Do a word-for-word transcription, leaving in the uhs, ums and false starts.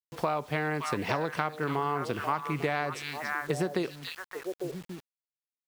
snowplow parents and helicopter moms and hockey dads is that they